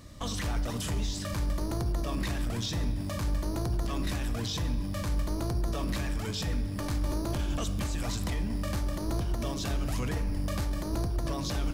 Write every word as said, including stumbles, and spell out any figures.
Als het raakt aan het vriest, dan krijgen we zin. Dan krijgen we zin. Dan krijgen we zin. Als pizza als het kind, dan zijn we er voorin. Dan zijn we